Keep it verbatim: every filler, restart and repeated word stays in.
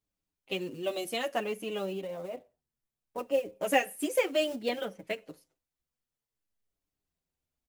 que lo mencionas, tal vez sí lo iré a ver. Porque, o sea, sí se ven bien los efectos.